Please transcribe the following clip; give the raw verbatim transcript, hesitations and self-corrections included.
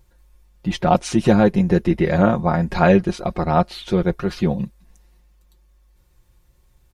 Die Staatssicherheit in der D D R war ein Teil des Apparats zur Repression.